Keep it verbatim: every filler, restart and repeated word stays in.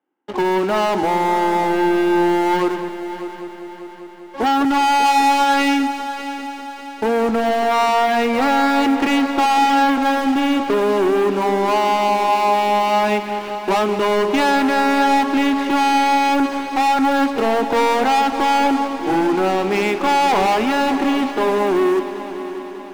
con amor. Uno hay, uno hay en Cristo bendito, uno hay. Cuando viene aflicción a nuestro corazón, un amigo hay en Cristo.